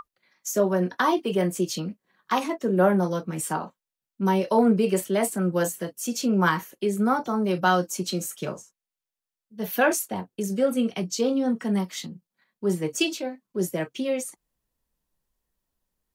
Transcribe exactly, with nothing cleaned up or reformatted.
So when I began teaching, I had to learn a lot myself. My own biggest lesson was that teaching math is not only about teaching skills. The first step is building a genuine connection with the teacher, with their peers,